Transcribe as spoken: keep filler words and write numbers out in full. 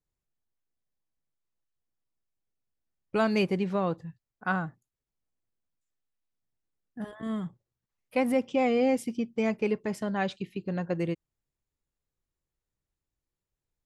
Planeta de volta. Ah. Ah. Quer dizer que é esse que tem aquele personagem que fica na cadeira.